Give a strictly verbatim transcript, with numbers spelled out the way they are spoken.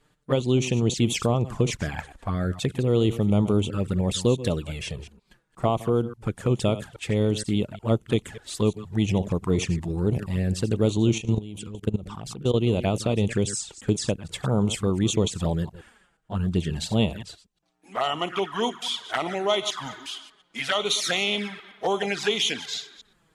The resolution received strong pushback, particularly from members of the North Slope delegation. Crawford Pakotuk chairs the Arctic Slope Regional Corporation Board and said the resolution leaves open the possibility that outside interests could set the terms for resource development on indigenous lands. Environmental groups, animal rights groups, these are the same organizations.